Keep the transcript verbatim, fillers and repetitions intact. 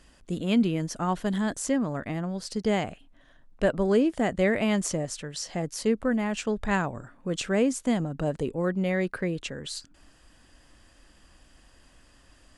The Indians often hunt similar animals today, but believe that their ancestors had supernatural power which raised them above the ordinary creatures.